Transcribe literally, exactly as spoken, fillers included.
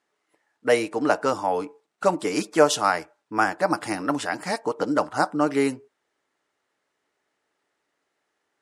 Đây cũng là cơ hội không chỉ cho xoài mà các mặt hàng nông sản khác của tỉnh Đồng Tháp nói riêng.